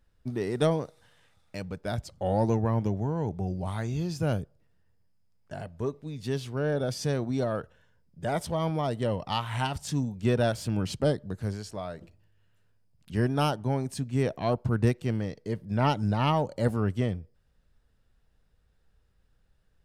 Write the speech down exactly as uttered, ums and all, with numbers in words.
They don't, and but that's all around the world. But why is that? That book we just read, I said we are. That's why I'm like, yo, I have to get at some respect because it's like you're not going to get our predicament, if not now, ever again.